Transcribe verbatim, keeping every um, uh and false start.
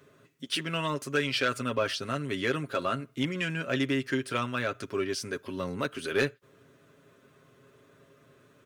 iki bin on altıda inşaatına başlanan ve yarım kalan Eminönü Ali Beyköy tramvay hattı projesinde kullanılmak üzere